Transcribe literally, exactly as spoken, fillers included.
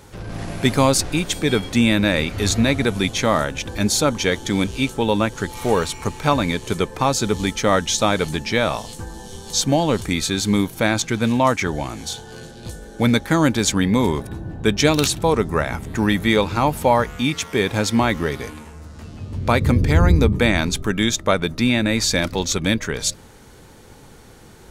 Because each bit of D N A is negatively charged and subject to an equal electric force propelling it to the positively charged side of the gel, smaller pieces move faster than larger ones. When the current is removed, the gel is photographed to reveal how far each bit has migrated. By comparing the bands produced by the D N A samples of interest,